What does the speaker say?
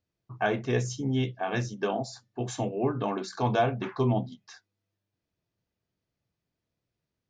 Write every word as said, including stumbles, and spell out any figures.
a été assigné à résidence pour son rôle dans le scandale des commandites.